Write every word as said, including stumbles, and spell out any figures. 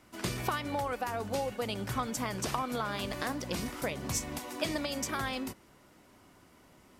Find more of our award-winning content online and in print. In the meantime,